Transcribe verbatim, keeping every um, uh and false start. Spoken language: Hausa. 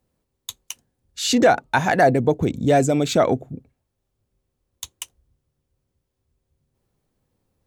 Shida a haɗa da bakwai ya zama sha uku.